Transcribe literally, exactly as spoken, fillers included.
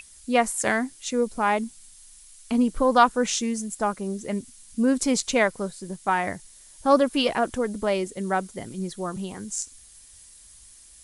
"Yes, sir," she replied, and he pulled off her shoes and stockings and moved his chair close to the fire, held her feet out toward the blaze, and rubbed them in his warm hands.